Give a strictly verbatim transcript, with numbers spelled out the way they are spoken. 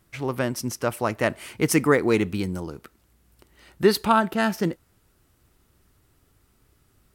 events and stuff like that. It's a great way to be in the loop. This podcast and